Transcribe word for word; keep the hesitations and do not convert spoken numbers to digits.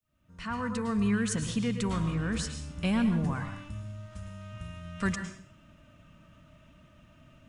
power door mirrors and heated door mirrors, and more. For